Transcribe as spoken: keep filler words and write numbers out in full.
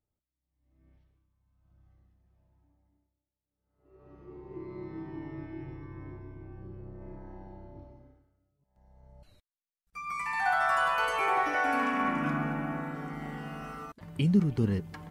ඉඳුරු දොර